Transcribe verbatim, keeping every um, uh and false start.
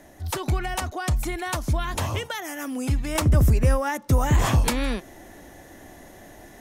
Sukulala kwa tinafwa. Ibala na muibendo fide watwa.